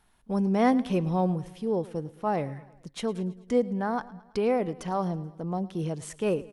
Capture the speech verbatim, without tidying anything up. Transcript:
When the man came home with fuel for the fire, the children did not dare to tell him that the monkey had escaped.